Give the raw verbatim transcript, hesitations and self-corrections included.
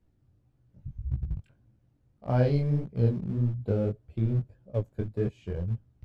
I'm in the pink of condition.